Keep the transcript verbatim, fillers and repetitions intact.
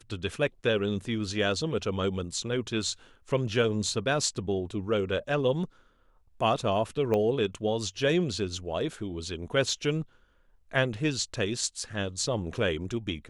to deflect their enthusiasm at a moment's notice from Joan Sebastopol to Rhoda Elam, but after all it was James's wife who was in question, and his tastes had some claim to be